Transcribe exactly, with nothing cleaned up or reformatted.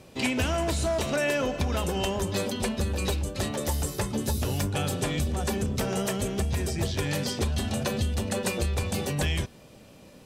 Que não sofreu por amor, nunca vi fazer tanta exigência.